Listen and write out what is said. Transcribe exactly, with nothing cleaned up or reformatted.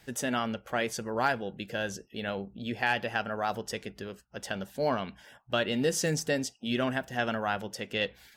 it's in on the price of arrival because, you know, you had to have an arrival ticket to attend the forum. But in this instance, you don't have to have an arrival ticket.